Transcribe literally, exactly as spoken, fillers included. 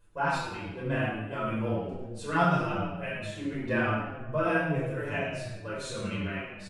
Lastly, the men, young and old, surround the hut and, stooping down, butt at it with their heads like so many rams.